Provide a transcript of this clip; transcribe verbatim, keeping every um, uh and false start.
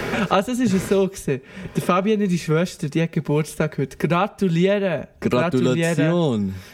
Also es war so gewesen. Der Fabian, die Schwester, die hat Geburtstag heute. Gratulieren! Gratulation!